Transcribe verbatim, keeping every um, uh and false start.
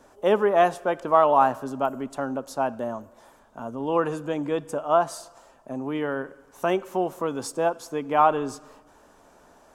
Every aspect of our life is about to be turned upside down. Uh, the Lord has been good to us, and we are thankful for the steps that God is